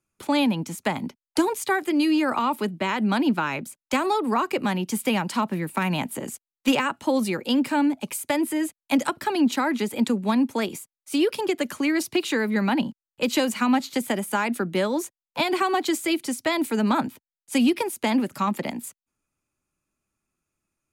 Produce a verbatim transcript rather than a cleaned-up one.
planning to spend. Don't start the new year off with bad money vibes. Download Rocket Money to stay on top of your finances. The app pulls your income, expenses, and upcoming charges into one place, so you can get the clearest picture of your money. It shows how much to set aside for bills and how much is safe to spend for the month, so you can spend with confidence.